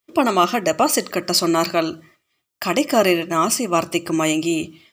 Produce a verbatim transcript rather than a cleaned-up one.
பணமாக டெபாசிட் கட்ட சொன்னார்கள். கடைக்காரரின் ஆசை வார்த்தைக்கு மயங்கி